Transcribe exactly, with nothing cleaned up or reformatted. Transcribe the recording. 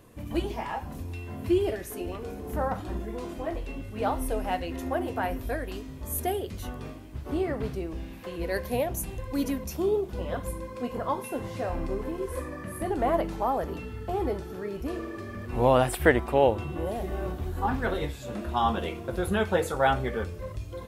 We have theater seating for one hundred twenty. We also have a twenty by thirty stage. Here we do theater camps, we do teen camps, we can also show movies, cinematic quality, and in three D. Whoa, that's pretty cool. Yeah. I'm really interested in comedy, but there's no place around here to